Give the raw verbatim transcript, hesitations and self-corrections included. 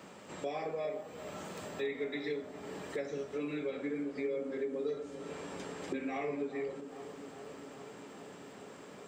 बार बार मेरी गड्डी च कैसेट उन्होंने बलदी रही थी और मेरे मदर मेरे नाल होंदे सी।